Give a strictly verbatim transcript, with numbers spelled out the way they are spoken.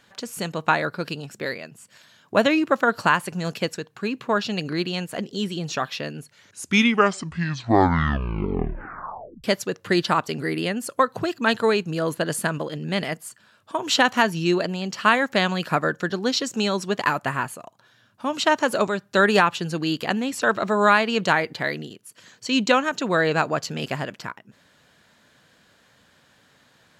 to simplify your cooking experience. Whether you prefer classic meal kits with pre-portioned ingredients and easy instructions, speedy recipes ready, kits with pre-chopped ingredients, or quick microwave meals that assemble in minutes, Home Chef has you and the entire family covered for delicious meals without the hassle. Home Chef has over thirty options a week, and they serve a variety of dietary needs, so you don't have to worry about what to make ahead of time.